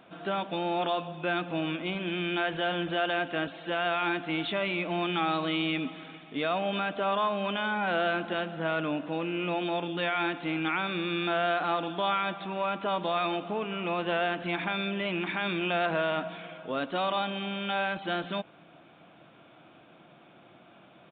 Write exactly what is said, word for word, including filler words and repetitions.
اتقوا ربكم إن زلزلة الساعة شيء عظيم يوم ترونها تذهل كل مرضعة عما أرضعت وتضع كل ذات حمل حملها وترى الناس سكارى